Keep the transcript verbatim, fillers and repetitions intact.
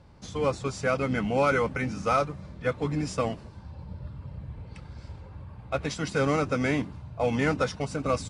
associado à memória, ao aprendizado e à cognição. A testosterona também aumenta as concentrações